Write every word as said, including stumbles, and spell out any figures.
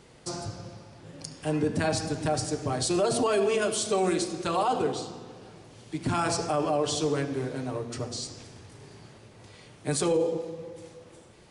and the test to testify. So that's why we have stories to tell others, because of our surrender and our trust. And so